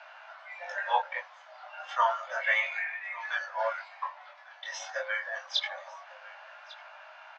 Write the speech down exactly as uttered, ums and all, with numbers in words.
walked in from the rain and all, disheveled and strange.